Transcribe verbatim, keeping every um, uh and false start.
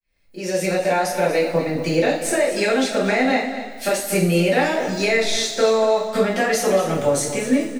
Izazivati rasprave i komentirati se i ono što mene fascinira je što komentari su uglavnom pozitivni.